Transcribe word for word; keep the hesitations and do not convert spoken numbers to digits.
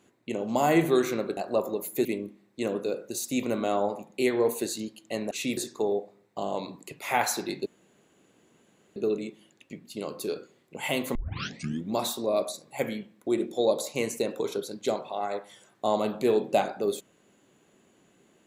you know, my version of it, that level of physique, you know, the, the Stephen Amell, the aero physique, and the physical um, capacity, the ability to, you know, to you know, hang from, do muscle ups, heavy weighted pull ups, handstand push ups, and jump high, um, and build that those